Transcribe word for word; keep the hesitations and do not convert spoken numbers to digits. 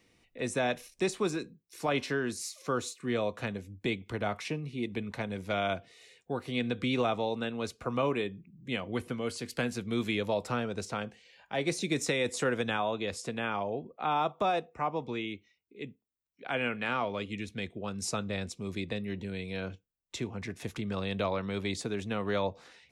is that this was Fleischer's first real kind of big production. He had been kind of uh, working in the B level and then was promoted, you know, with the most expensive movie of all time at this time. I guess you could say it's sort of analogous to now, uh, but probably it, I don't know now, like you just make one Sundance movie, then you're doing a two hundred fifty million dollars movie. So there's no real